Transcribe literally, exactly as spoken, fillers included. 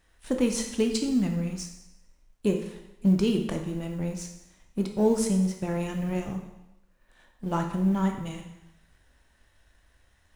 For these fleeting memories, if indeed they be memories, it all seems very unreal, like a nightmare.